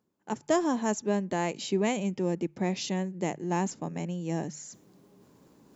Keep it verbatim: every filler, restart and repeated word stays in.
After her husband died, she went into a depression that lasted for many years.